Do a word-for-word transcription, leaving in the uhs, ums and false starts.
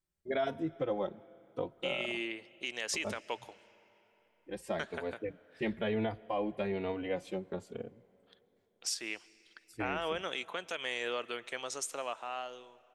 gratis, pero bueno, toca. Y, y toca- necesitan poco. Exacto, pues sie- siempre hay unas pautas y una obligación que hacer. Sí. Sí, Ah, sí. bueno, y cuéntame, Eduardo, ¿en qué más has trabajado?